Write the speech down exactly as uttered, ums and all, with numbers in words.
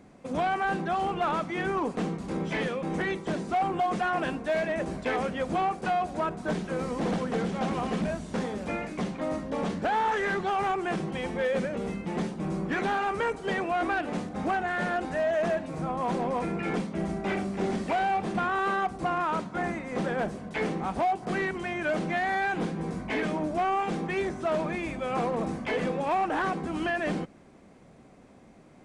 Woman don't love you, she'll treat you so low down and dirty till you won't know what to do. You're gonna miss me. Hey, you're gonna miss me, baby. You're gonna miss me, woman, when I'm dead and gone. Well, bye, bye, baby, I hope we meet again. You won't be so evil, you won't have to many